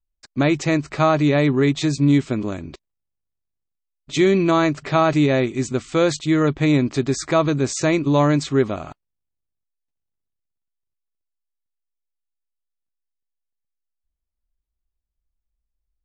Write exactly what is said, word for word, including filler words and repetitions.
May tenth Cartier reaches Newfoundland. June ninth Cartier is the first European to discover the Saint Lawrence River.